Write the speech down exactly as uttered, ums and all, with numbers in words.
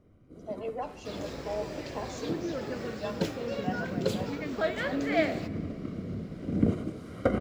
An eruption had formed the castle. You can play it.